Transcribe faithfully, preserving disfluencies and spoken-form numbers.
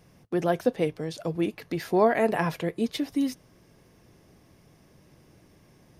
We'd like the papers a week before and after each of these